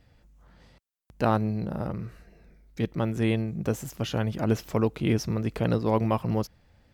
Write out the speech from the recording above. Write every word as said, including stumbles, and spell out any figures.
dann ähm, wird man sehen, dass es wahrscheinlich alles voll okay ist und man sich keine Sorgen machen muss.